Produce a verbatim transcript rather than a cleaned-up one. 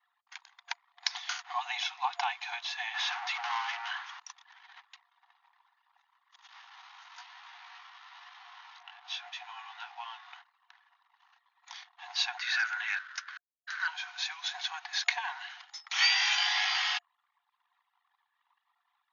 Oh, these look like date codes here, seventy-nine. seventy-nine on that one. And seventy-seven here. So let's see what's inside this can.